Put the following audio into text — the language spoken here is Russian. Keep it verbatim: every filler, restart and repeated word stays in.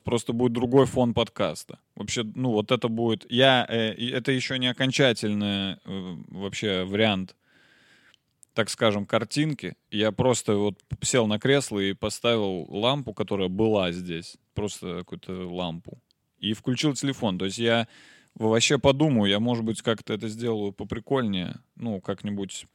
просто будет другой фон подкаста. Вообще, ну, вот это будет... Я... Э, это еще не окончательный э, вообще вариант, так скажем, картинки. Я просто вот сел на кресло и поставил лампу, которая была здесь. Просто какую-то лампу. И включил телефон. То есть я вообще подумаю, я, может быть, как-то это сделаю поприкольнее. Ну, как-нибудь